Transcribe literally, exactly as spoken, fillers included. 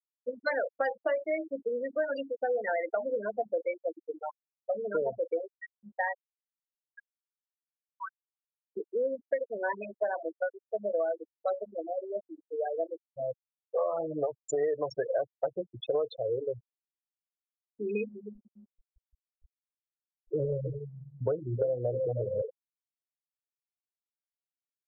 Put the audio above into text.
Y bueno, pa- parece que tú dices, bueno, listo, está bien, a ver, estamos en una competencia, dices, no, estamos en una Sí, competencia, tal, un personaje para mostrar cómo lo hace, cuántos memorias y que haya mejorado. ay, no sé, no sé, ¿has, has escuchado a Chabelo? Sí, sí, sí. Eh, Voy a intentar hablar con él.